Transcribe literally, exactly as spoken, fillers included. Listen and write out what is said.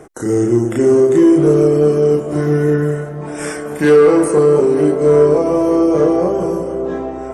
करूं क्या गिला फिर क्या फायदा।